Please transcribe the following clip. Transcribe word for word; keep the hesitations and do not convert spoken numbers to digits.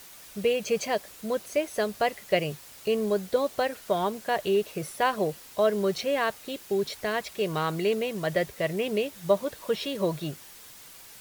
बेझिझक मुझसे संपर्क करें, इन मुद्दों पर फॉर्म का एक हिस्सा हो और मुझे आपकी पूछताछ के मामले में मदद करने में बहुत खुशी होगी।